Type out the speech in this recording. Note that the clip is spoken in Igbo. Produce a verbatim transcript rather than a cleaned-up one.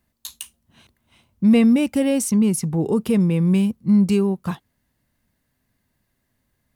Mmemme ekeresimesi bụ oke mmemme ndị ụka.